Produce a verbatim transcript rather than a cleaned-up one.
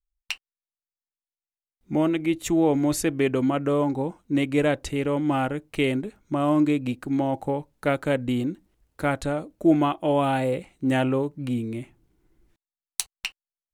Mon gi chwo mosebedo madongo nigi ratiro mar kend maonge gik moko kaka din kata kuma oaye nyalo ging'e.